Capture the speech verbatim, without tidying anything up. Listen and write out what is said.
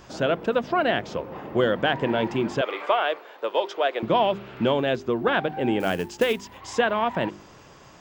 set up to the front axle, where back in nineteen seventy-five, the Volkswagen Golf, known as the Rabbit in the United States, set off and